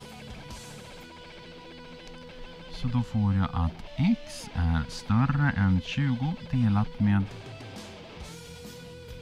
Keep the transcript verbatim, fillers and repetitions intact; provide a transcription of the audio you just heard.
Så då får jag att x är större än tjugo delat med